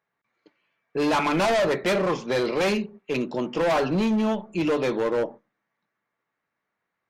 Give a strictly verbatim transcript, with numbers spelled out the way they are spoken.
La manada de perros del rey encontró al niño y lo devoró.